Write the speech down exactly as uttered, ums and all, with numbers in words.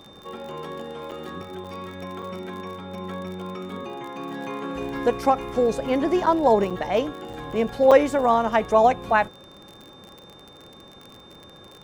The truck pulls into the unloading bay. The employees are on a hydraulic platform.